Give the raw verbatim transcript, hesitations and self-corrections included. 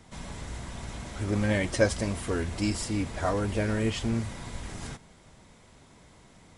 Preliminary testing for D C power generation.